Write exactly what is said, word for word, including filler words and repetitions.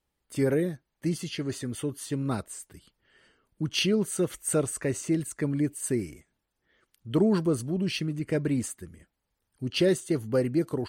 — тысяча восемьсот семнадцатый. Учился в Царскосельском лицее. Дружба с будущими декабристами. Участие в борьбе крушения